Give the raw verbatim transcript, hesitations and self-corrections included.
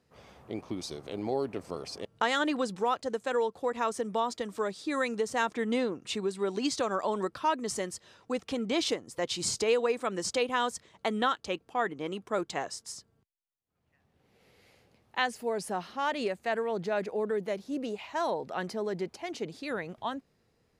inclusive and more diverse. Ayani was brought to the federal courthouse in Boston for a hearing this afternoon. She was released on her own recognizance with conditions that she stay away from the State House and not take part in any protests. As for Sahadi, a federal judge ordered that he be held until a detention hearing on